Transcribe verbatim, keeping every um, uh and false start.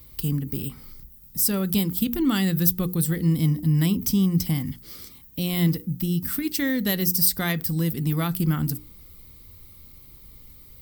came to be. So again, keep in mind that this book was written in nineteen ten, and the creature that is described to live in the Rocky Mountains of